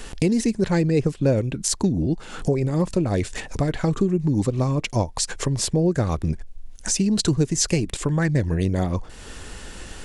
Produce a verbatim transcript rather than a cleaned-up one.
Anything that I may have learned at school or in after life about how to remove a large ox from a small garden seems to have escaped from my memory now.